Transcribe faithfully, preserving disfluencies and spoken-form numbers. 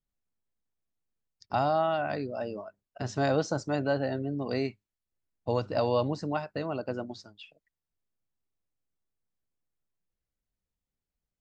اه ايوه ايوه. اسمع بص، اسمع ده تقريبا منه ايه. هو هو موسم واحد تقريبا ولا كذا موسم، مش فاكر.